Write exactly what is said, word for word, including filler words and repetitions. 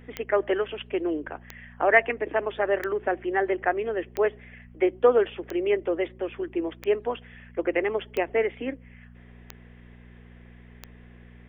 y cautelosos que nunca. Ahora que empezamos a ver luz al final del camino, después de todo el sufrimiento de estos últimos tiempos, lo que tenemos que hacer es ir